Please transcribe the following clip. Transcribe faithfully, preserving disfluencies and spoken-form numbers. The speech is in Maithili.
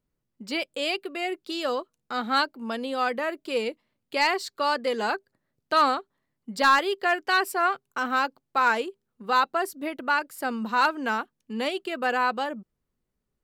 जे एक बेर कियो अहाँक मनीऑर्डरकेँ कैश कऽ देलक तँ जारीकर्तासँ अहाँक पाइ वापस भेटबाक सम्भावना नहि के बराबर।